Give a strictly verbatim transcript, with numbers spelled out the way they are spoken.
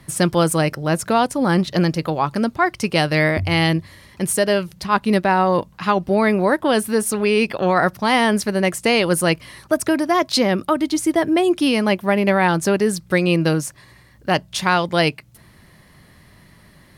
Simple as like, let's go out to lunch and then take a walk in the park together. And instead of talking about how boring work was this week or our plans for the next day, it was like, let's go to that gym. Oh, did you see that Mankey? And like running around. So it is bringing those, that childlike